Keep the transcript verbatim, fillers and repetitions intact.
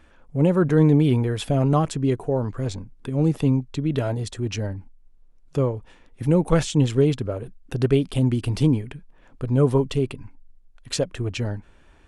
Whenever during the meeting there is found not to be a quorum present, the only thing to be done is to adjourn. Though, if no question is raised about it, the debate can be continued, but no vote taken, except to adjourn.